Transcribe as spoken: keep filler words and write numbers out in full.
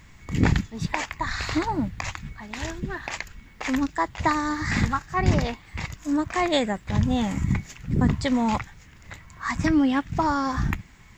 美味しかった。うん。カレーはうまい。うまかった。うまカレー。うまカレーだったね。こっちも。あ、でもやっぱ、